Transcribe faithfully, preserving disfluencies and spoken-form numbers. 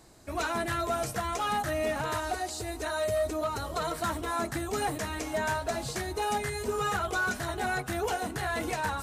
وانا وسط راضيها بالشدايد والله خهناك وهنيا بالشدايد والله خهناك وهنيا